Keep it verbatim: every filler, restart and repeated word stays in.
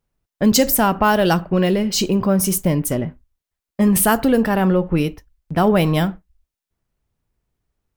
Încep să apară lacunele și inconsistențele. În satul în care am locuit, Dawenia,